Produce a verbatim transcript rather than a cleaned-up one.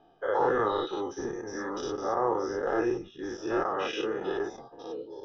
yakorewe Abatutsi inzibutso zahoze ari Kiliziya amashuri meza